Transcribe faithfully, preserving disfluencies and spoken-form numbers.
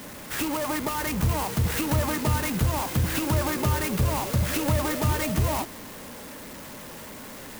So everybody go, so everybody go, so everybody go, so everybody go.